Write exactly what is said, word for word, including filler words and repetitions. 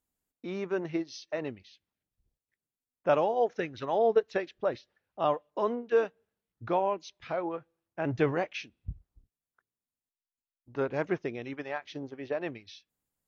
even his enemies. That all things and all that takes place are under God's power and direction. That everything, and even the actions of his enemies,